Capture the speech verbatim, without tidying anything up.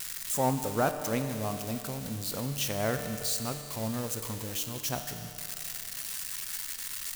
formed a wrapped ring around Lincoln in his own chair in the snug corner of the congressional chat room.